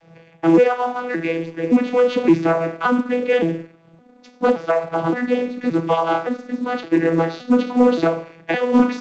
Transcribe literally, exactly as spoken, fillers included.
And we have a Hunger Games thing. Which one should we start with? I'm thinking, let's start with the Hunger Games, because the Fallout is much bigger, much, much more so. And it looks